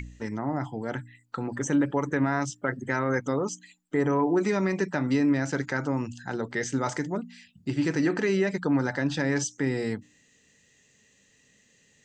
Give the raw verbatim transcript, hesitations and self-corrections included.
¿no? A jugar, como que es el deporte más practicado de todos, pero últimamente también me he acercado a lo que es el básquetbol y fíjate, yo creía que como la cancha es, eh,